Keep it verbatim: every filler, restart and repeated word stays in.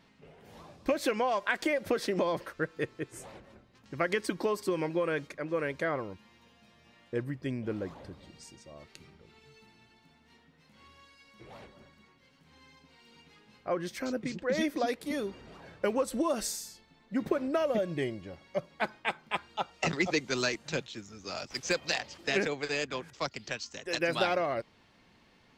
Push him off. I can't push him off, Chris. If I get too close to him, I'm gonna I'm gonna encounter him. Everything the light touches is our kingdom. I was just trying to be brave like you. And what's worse, you put Nulla in danger. Everything the light touches is ours, except that. That's over there. Don't fucking touch that. That's, That's not ours.